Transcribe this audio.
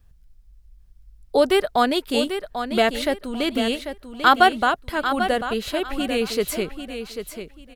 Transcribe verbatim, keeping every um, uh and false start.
ওদের অনেকেই ব্যবসা তুলে দিয়ে আবার বাপঠাকুর্দার পেশায় ফিরে এসেছে।